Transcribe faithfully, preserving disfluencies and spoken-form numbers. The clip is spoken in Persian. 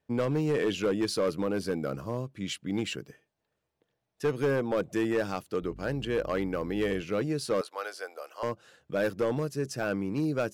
نامه اجرایی سازمان زندانها پیش بینی شده. طبق ماده هفتاد و پنج آیین نامه اجرایی سازمان زندانها و اقدامات تأمینی و